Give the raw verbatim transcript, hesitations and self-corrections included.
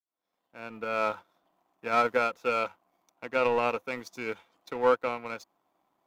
and uh, yeah, I've got uh, I got a lot of things to to work on when I